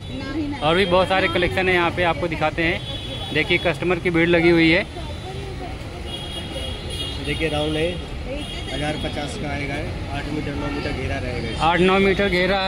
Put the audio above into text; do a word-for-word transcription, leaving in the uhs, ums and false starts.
और भी बहुत सारे कलेक्शन है यहाँ पे, आपको दिखाते हैं। देखिए कस्टमर की भीड़ लगी हुई है। देखिए राउंड है, हजार पचास का आएगा, आठ मीटर नौ मीटर घेरा रहेगा। आठ नौ मीटर घेरा